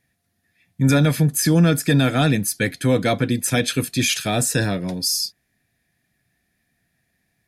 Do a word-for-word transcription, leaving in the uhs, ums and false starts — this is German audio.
In seiner Funktion als Generalinspektor gab er die Zeitschrift Die Straße heraus.